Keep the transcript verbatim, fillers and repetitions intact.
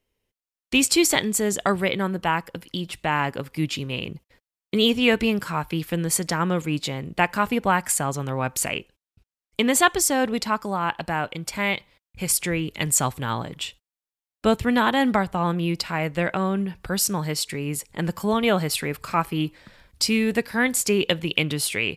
These two sentences are written on the back of each bag of Gucci Mane, an Ethiopian coffee from the Sidamo region that Coffee Black sells on their website. In this episode, we talk a lot about intent, history, and self-knowledge. Both Renata and Bartholomew tie their own personal histories and the colonial history of coffee to the current state of the industry,